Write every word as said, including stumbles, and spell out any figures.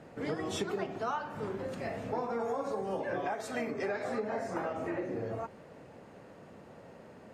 Really? It smells like dog food. That's good. Well, there was a little. Actually, it actually has some.